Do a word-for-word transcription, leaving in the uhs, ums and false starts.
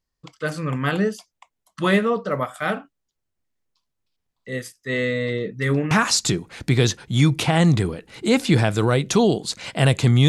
plazos normales, puedo trabajar este, de un... Has to, because you can do it if you have the right tools and a community